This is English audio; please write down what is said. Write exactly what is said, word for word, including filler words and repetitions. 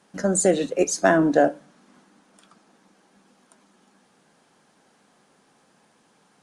considered its founder.